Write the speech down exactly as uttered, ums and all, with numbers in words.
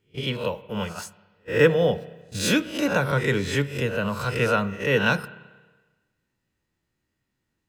いると思います。でも、じゅっけたかけるじゅっけたの掛け算ってなく、